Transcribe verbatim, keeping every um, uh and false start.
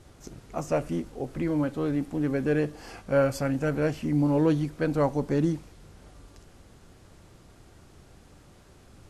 Asta ar fi o primă metodă din punct de vedere uh, sanitar și imunologic pentru a acoperi